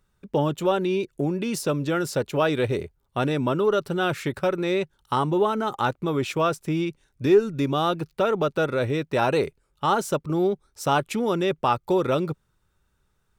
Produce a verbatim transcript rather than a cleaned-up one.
પહોંચવાની, ઊંડી સમજણ સચવાઈ રહે, અને મનોરથના શિખરને, આંબવાના આત્મવિશ્વાસથી, દિલ દિમાગ તરબતર રહે ત્યારે, આ સપનું સાચું અને પાક્કો રંગ